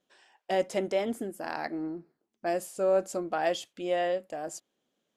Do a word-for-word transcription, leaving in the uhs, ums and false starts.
äh, Tendenzen sagen. Weißt du, zum Beispiel, dass